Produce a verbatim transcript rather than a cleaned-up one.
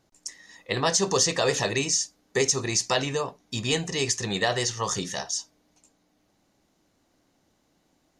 El macho posee cabeza gris, pecho gris pálido y vientre y extremidades rojizas.